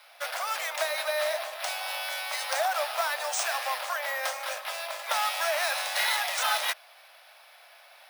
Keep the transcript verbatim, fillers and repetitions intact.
Cooking, baby. You better find yourself a friend. My friend.